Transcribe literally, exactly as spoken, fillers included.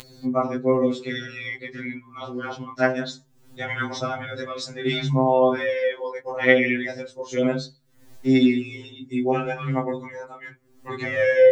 un par de pueblos que, que tienen unas buenas montañas, y a mí me gusta también el tema del senderismo, de, o de correr y hacer excursiones, y igual le doy una oportunidad también, porque